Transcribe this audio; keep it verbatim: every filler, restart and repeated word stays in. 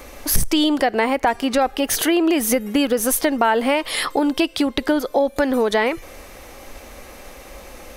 Steam करना है ताकि जो आपके एक्सट्रीमली ज़िद्दी रेजिस्टेंट बाल हैं उनके क्यूटिकल्स ओपन हो जाएं।